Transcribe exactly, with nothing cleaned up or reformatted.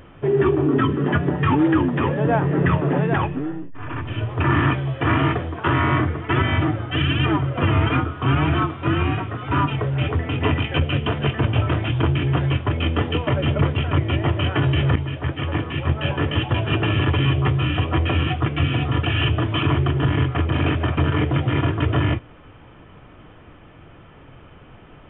Öyle, öyle.